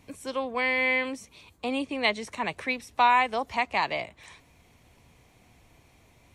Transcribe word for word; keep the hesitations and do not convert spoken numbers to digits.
little worms, anything that just kind of creeps by, they'll peck at it.